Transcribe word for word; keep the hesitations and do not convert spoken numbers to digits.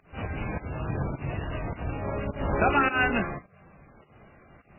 طبعا